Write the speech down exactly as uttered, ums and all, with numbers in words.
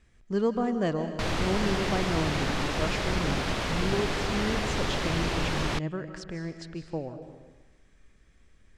Little by little, millimeter by millimeter, the brush will move, and you will experience such gain as you have never experienced before.